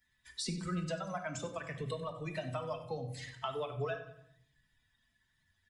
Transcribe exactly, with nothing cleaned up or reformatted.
sincronitzat amb la cançó perquè tothom la pugui cantar al balcó. Eduard Bolet.